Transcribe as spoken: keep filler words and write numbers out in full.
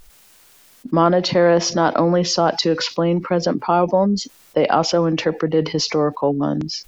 Monetarists not only sought to explain present problems, they also interpreted historical ones.